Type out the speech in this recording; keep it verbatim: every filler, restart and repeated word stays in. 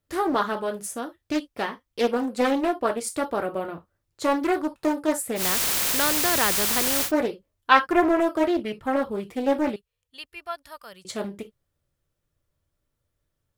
ବୁଦ୍ଧ ମହାବଂଶ, ଟୀକା ଏବଂ ଜୈନ ପରିଷ୍ଟ ପରବଣ ଚନ୍ଦ୍ରଗୁପ୍ତଙ୍କ ସେନା ନନ୍ଦ ରାଜଧାନୀ ଉପରେ ଆକ୍ରମଣ କରି ବିଫଳ ହୋଇଥିଲେ ବୋଲି ଲିପିବଦ୍ଧ କରିଛନ୍ତି।